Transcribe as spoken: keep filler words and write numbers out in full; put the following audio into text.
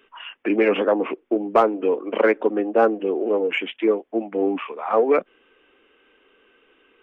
Primeiro sacamos un bando recomendando unha boa xestión, un bo uso da auga,